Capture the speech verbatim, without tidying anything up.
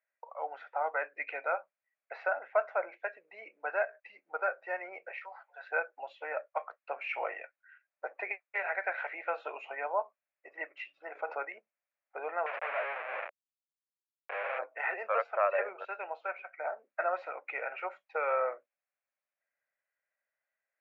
أو مسلسلات قد كده. بس أنا الفترة اللي فاتت دي بدأت بدأت يعني أشوف مسلسلات مصرية أكتر شوية، بتجي الحاجات الخفيفة القصيرة اللي بتشدني الفترة دي، فدول أنا بتفرج عليهم. هل أنت اتفرجت أصلا على بتحب ايه المسلسلات المصرية بشكل عام؟ أنا مثلا أوكي، أنا شفت